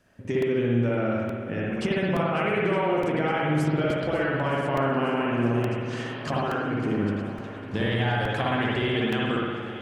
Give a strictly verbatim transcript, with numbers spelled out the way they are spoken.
David and, uh, and McKinnon, but I'm going to go with the guy who's the best player by far in my mind in the league, Connor McDavid. There you have it, Connor McDavid, number